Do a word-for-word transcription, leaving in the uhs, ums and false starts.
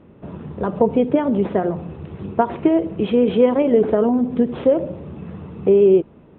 La propriétaire du salon. Parce que j'ai géré le salon toute seule et